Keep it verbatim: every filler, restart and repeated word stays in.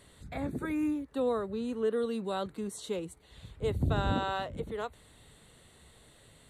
Every door we literally wild goose chased. If uh, if you're not